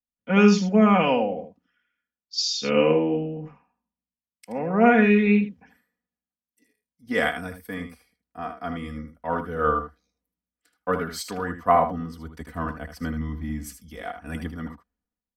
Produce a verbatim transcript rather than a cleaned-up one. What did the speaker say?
as well. So, all right. Yeah, and I think, uh, I mean, are there are there story problems with the current X-Men movies? Yeah, and I give them